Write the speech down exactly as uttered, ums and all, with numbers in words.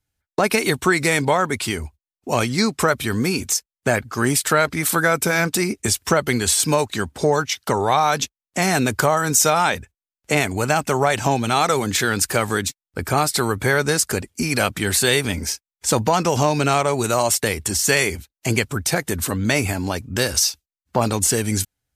Like at your pregame barbecue. While you prep your meats, that grease trap you forgot to empty is prepping to smoke your porch, garage, and the car inside. And without the right home and auto insurance coverage, the cost to repair this could eat up your savings. So bundle home and auto with Allstate to save and get protected from mayhem like this. Bundled savings